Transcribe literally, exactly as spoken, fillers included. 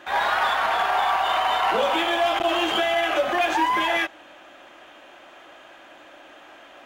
Well, give it up for this band, the freshest band.